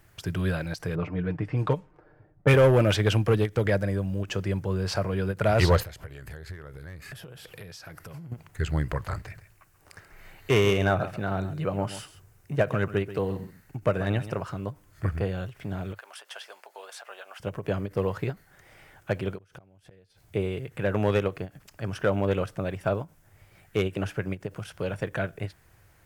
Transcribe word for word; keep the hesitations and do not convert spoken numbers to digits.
constituida en este dos mil veinticinco. Pero bueno, sí que es un proyecto que ha tenido mucho tiempo de desarrollo detrás. Y vuestra experiencia, que sí que la tenéis. Eso es. Exacto. Que es muy importante. Eh, nada, al final llevamos ya con el proyecto un par de años trabajando, porque uh-huh. al final lo que hemos hecho ha sido un poco desarrollar nuestra propia metodología. Aquí lo que buscamos es eh, crear un modelo que hemos creado un modelo estandarizado eh, que nos permite pues, poder acercar es,